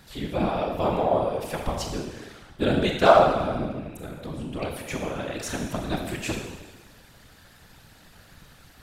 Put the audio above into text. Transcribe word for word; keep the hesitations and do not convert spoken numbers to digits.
qu'il va vraiment faire partie de, de la méta dans, dans la future extrême, enfin de la future